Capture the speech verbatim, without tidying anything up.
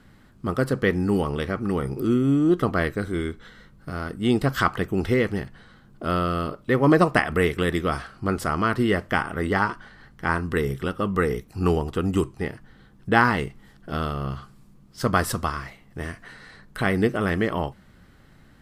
มันก็จะเป็นหน่วงเลยครับหน่วงอื้อลงไปก็คือยิ่งถ้าขับในกรุงเทพเนี่ย เอ่อ เรียกว่าไม่ต้องแตะเบรกเลยดีกว่ามันสามารถที่จะกะระยะการเบรกแล้วก็เบรกหน่วงจนหยุดเนี่ยได้สบายๆนะใครนึกอะไรไม่ออก